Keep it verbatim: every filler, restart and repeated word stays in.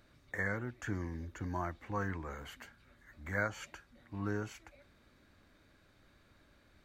Add a tune to my playlist. Guest list.